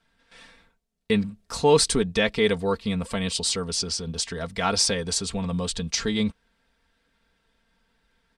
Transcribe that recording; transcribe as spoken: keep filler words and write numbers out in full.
In close to a decade of working in the financial services industry, I've got to say this is one of the most intriguing